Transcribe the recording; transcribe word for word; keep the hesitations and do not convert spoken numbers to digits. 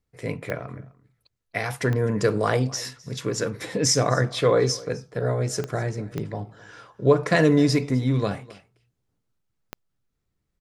I think um, Afternoon Delight, which was a bizarre choice, but they're always surprising people. What kind of music do you like?